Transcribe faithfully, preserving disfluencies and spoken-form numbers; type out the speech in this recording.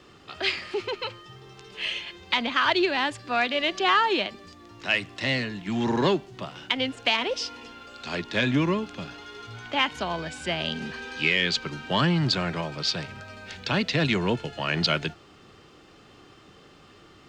And how do you ask for it in Italian? Titel Europa. And in Spanish? Titel Europa. That's all the same. Yes, but wines aren't all the same. Titel Europa wines are the